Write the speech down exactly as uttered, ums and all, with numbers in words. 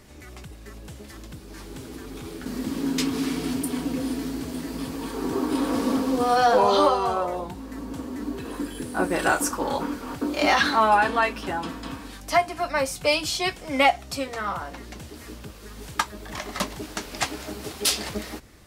Whoa. Whoa. Okay, that's cool. Yeah. Oh, I like him. Time to put my spaceship Neptune on.